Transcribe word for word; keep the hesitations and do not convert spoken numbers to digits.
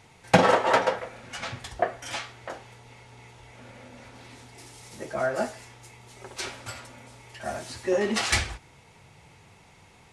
The garlic. Garlic's good.